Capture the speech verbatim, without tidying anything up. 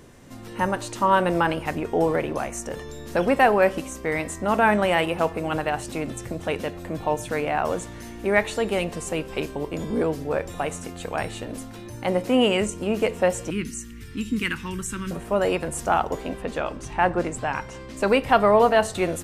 How much time and money have you already wasted? So with our work experience, not only are you helping one of our students complete their compulsory hours, you're actually getting to see people in real workplace situations. And the thing is, you get first dibs. You can get a hold of someone before they even start looking for jobs. How good is that? So we cover all of our students'